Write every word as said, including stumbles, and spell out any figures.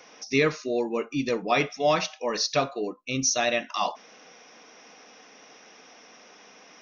therefore were either whitewashed or stuccoed inside and out.